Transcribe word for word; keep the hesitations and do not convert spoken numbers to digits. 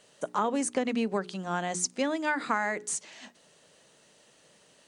always going to be working on us, feeling our hearts,